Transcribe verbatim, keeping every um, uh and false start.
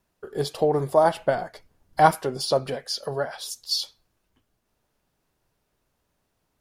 The story is told in flashback, after the subject's arrests.